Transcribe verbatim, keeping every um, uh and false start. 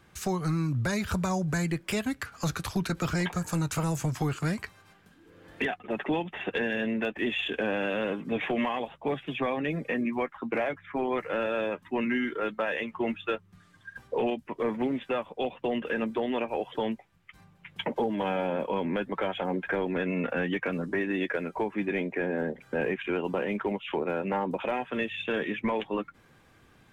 voor een bijgebouw bij de kerk, als ik het goed heb begrepen van het verhaal van vorige week? Ja, dat klopt. En dat is uh, de voormalige kosterswoning. En die wordt gebruikt voor, uh, voor nu uh, bijeenkomsten op uh, woensdagochtend en op donderdagochtend. Om, uh, om met elkaar samen te komen. En uh, je kan er bidden, je kan er koffie drinken. Uh, eventueel bijeenkomst voor uh, na een begrafenis uh, is mogelijk.